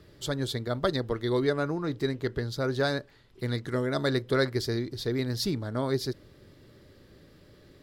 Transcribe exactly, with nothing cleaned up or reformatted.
años en campaña, porque gobiernan uno y tienen que pensar ya en el cronograma electoral que se, se viene encima, ¿no? Ese